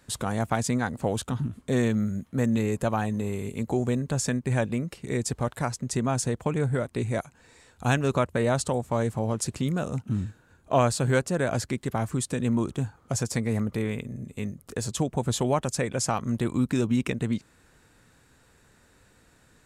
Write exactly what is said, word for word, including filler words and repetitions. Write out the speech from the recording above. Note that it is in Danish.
Jeg er faktisk ikke engang forsker, mm. øhm, men øh, der var en, øh, en god ven, der sendte det her link øh, til podcasten til mig og sagde, prøv lige at høre det her. Og han ved godt, hvad jeg står for i forhold til klimaet. Mm. Og så hørte jeg det, og så gik det bare fuldstændig imod det. Og så tænker jeg, jamen det er en, en, altså to professorer, der taler sammen. Det er udgivet af Weekendavis.